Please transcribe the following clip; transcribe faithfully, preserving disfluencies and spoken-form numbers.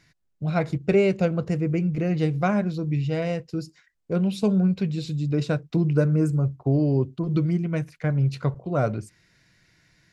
um rack preto, aí uma T V bem grande, aí vários objetos. Eu não sou muito disso de deixar tudo da mesma cor, tudo milimetricamente calculado, assim.